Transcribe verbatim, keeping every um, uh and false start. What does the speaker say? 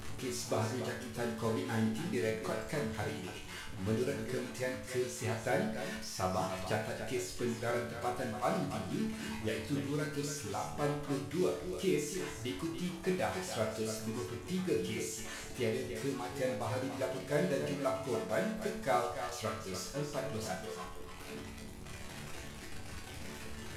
kes baru jangkitan COVID sembilan belas direkodkan hari ini. Menurut Kementerian Kesihatan, Sabah catat kes penularan tempatan paling tinggi iaitu dua ratus lapan puluh dua kes, diikuti Kedah seratus dua puluh tiga kes. Tiada kematian baharu dilaporkan dan jumlah korban kekal seratus empat puluh satu.